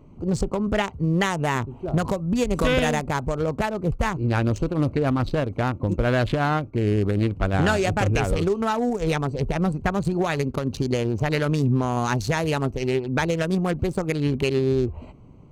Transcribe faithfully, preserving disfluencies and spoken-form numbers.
no se compra nada, claro. No conviene comprar sí. acá, por lo caro que está. Y a nosotros nos queda más cerca comprar allá que venir para... No, y aparte es el uno a uno, digamos, estamos, estamos igual en, con Chile, sale lo mismo, allá, digamos, vale lo mismo el peso que el... Que el